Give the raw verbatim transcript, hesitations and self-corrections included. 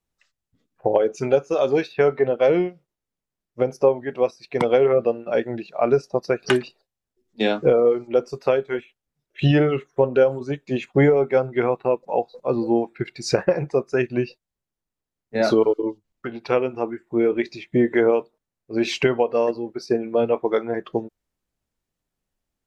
Boah, jetzt in letzter, also ich höre generell, wenn es darum geht, was ich generell höre, dann eigentlich alles tatsächlich. Ja. Äh, in letzter Zeit höre ich viel von der Musik, die ich früher gern gehört habe, auch also so fifty Cent tatsächlich. Ja. So Billy Talent habe ich früher richtig viel gehört. Also ich stöber da so ein bisschen in meiner Vergangenheit rum.